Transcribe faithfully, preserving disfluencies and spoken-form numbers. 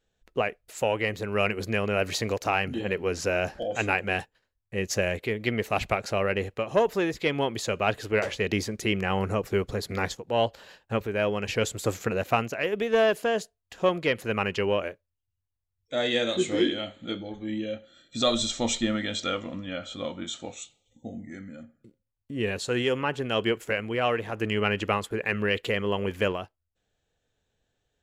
like four games in a row, and it was nil nil every single time, yeah. and it was uh, a nightmare. It's uh, giving me flashbacks already. But hopefully this game won't be so bad because we're actually a decent team now, and hopefully we'll play some nice football. Hopefully they'll want to show some stuff in front of their fans. It'll be the first home game for the manager, won't it? Uh, yeah, that's right, yeah. It will be, yeah. Because that was his first game against Everton, yeah, so that'll be his first home game, yeah. Yeah, so you imagine they'll be up for it, and we already had the new manager bounce with Emery, came along with Villa.